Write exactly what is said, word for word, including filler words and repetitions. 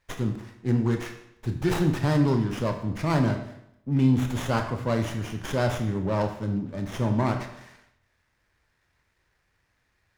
in which to disentangle yourself from China means to sacrifice your success and your wealth and, and so much.